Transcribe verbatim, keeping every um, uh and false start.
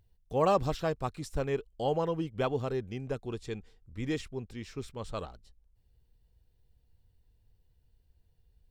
কড়া ভাষায় পাকিস্তানের অমানবিক ব্যবহারের নিন্দা করেছেন বিদেশমন্ত্রী সুষমা স্বরাজ